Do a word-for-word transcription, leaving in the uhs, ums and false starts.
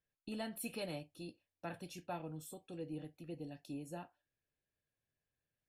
I Lanzichenecchi parteciparono sotto le direttive della Chiesa